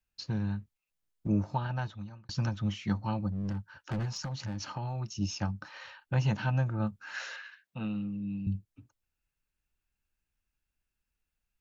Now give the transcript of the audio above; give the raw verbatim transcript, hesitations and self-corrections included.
是五花那种，要么是那种雪花纹的，反正烧起来超级香，而且它那个，嗯，